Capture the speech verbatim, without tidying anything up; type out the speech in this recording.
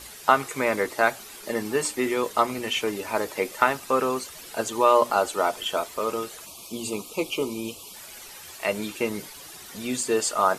I'm Commander Tech, and in this video I'm going to show you how to take time photos as well as rapid shot photos using PictureMe, and you can use this on